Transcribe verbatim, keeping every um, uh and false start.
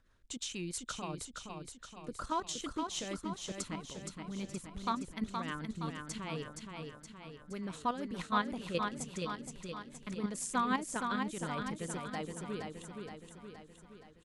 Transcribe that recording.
to choose cod. The cod should be chosen for table when it is plump and round with tail, when the hollow behind the head is deep, and when the sides are undulated as if they were ribs.